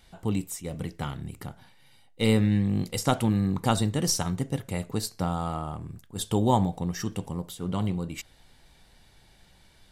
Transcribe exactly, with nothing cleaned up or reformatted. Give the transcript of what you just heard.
polizia britannica. E, è stato un caso interessante perché questa, questo uomo conosciuto con lo pseudonimo di